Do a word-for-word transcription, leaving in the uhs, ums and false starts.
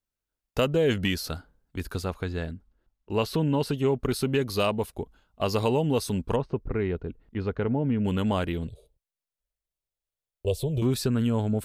«Та де в біса?» – відказав хазяїн. «Ласун носить його при собі як забавку, а загалом Ласун просто приятель, і за кермом йому нема рівних». Ласун дивився на нього, мов